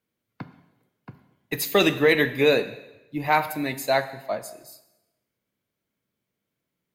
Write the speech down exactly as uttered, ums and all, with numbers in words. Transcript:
It's for the greater good. You have to make sacrifices.